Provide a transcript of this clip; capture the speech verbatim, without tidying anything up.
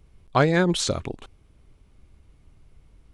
I am settled.